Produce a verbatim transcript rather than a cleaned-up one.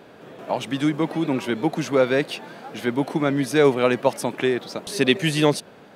Alors je bidouille beaucoup, donc je vais beaucoup jouer avec, je vais beaucoup m'amuser à ouvrir les portes sans clé et tout ça. C'est des puces d'identité.